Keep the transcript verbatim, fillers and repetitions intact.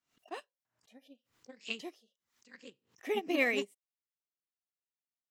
Turkey. Turkey. Turkey. Turkey. Cranberries.